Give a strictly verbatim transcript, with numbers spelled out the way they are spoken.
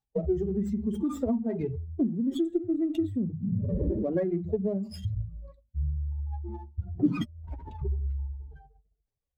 Aujourd'hui, si couscous, ferme ta gueule. Je voulais juste te poser une question. Voilà, il est trop bon.